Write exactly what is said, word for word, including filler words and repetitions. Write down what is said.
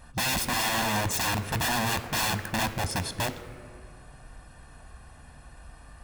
Yes, my old son, for their work, correctness of speech.